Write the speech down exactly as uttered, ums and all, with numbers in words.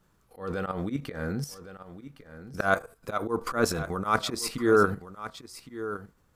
or then on weekends, or then on weekends, that that we're present. We're not just here. We're not just here